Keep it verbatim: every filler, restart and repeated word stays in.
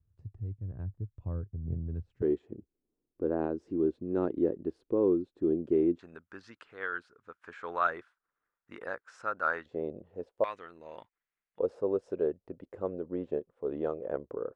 to take an active part in the administration, but as he was not yet disposed to engage in the busy cares of official life, the ex-Sadaijin, his father-in-law, was solicited to become the regent for the young emperor.